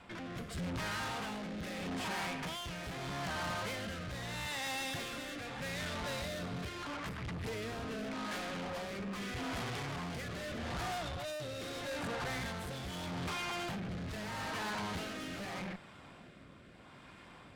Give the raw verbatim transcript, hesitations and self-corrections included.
Out on the train, in a bed, in a velvet, hidden away. In them roads, there's a ransom that I must pay.